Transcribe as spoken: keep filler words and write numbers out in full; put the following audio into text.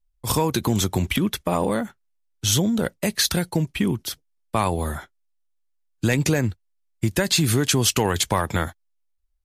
vergroot ik onze compute power zonder extra compute power. Lenklen, Hitachi Virtual Storage Partner.